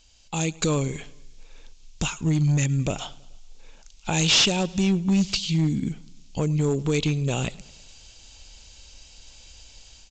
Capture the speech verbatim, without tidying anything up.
I go, but remember, I shall be with you on your wedding night.